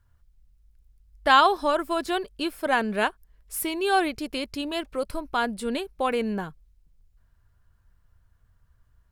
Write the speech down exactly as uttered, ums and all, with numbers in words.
তাও হরভজন ইরফানরা সিনিয়রিটিতে টিমের প্রথম পাঁচজনে পড়েন না